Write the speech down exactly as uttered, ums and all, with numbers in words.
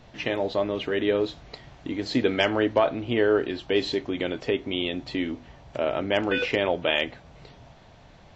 channels on those radios. You can see the memory button here is basically going to take me into uh, a memory channel bank.